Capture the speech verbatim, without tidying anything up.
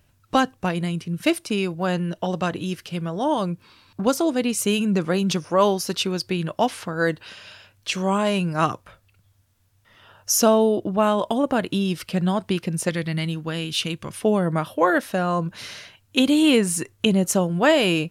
But by nineteen fifty, when All About Eve came along, was already seeing the range of roles that she was being offered drying up. So while All About Eve cannot be considered in any way, shape, or form a horror film, it is, in its own way,